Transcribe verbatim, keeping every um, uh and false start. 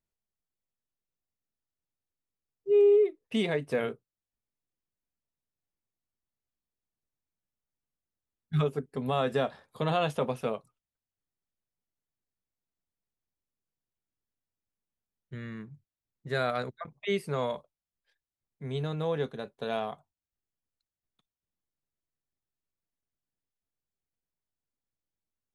えー P 入っちゃう。あ、そっか。まあ、じゃあ、この話飛ばそう。うん。じゃあ、あのワンピースの身の能力だったら、